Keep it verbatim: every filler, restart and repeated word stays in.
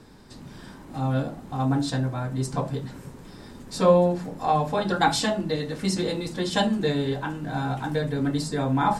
uh, uh, mention about this topic. So uh, for introduction, the, the fishery administration, the un, uh, under the Ministry of Mouth,